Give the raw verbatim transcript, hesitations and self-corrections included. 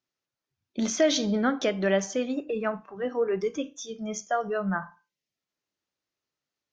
Il s'agit d'une enquête de la série ayant pour héros le détective Nestor Burma.